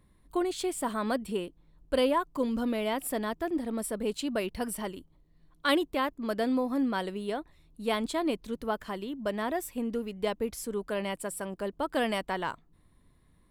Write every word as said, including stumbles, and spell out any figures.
एकोणीसशे सहा मध्ये प्रयाग कुंभमेळ्यात सनातन धर्मसभेची बैठक झाली आणि त्यात मदन मोहन मालवीय यांच्या नेतृत्वाखाली बनारस हिंदू विद्यापीठ सुरू करण्याचा संकल्प करण्यात आला.